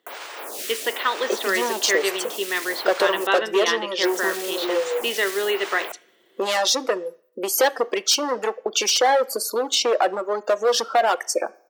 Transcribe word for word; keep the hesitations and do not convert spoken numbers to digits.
It's the countless stories of caregiving team members who have gone above and beyond to care for our patients. These are really the bright. Неожиданно, без всякой причины вдруг учащаются случаи одного и того же характера.